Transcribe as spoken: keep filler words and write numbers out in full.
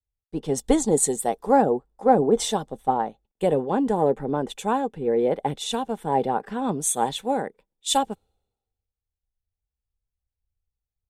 Because businesses that grow, grow with Shopify. Get a one dollar per month trial period at shopify dot com slash work. Shopify.